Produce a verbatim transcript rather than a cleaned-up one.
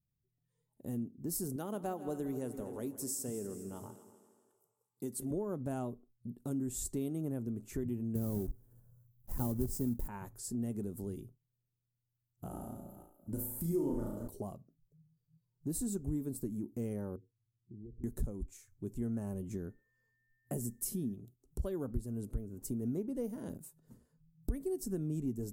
And this is not about whether he has the right to say it or not. It's more about understanding and have the maturity to know how this impacts negatively uh, the feel around the club. This is a grievance that you air with your coach, with your manager, as a team. Player representatives bring to the team, and maybe they have. Bringing it to the media does